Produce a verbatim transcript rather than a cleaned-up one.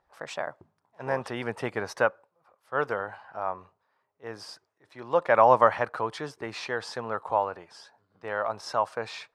for sure. And then to even take it a step further, um, is if you look at all of our head coaches, they share similar qualities. They're unselfish,